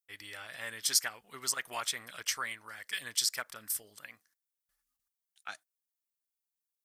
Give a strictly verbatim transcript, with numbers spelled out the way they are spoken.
idea, and it just got, it was like watching a train wreck, and it just kept unfolding. I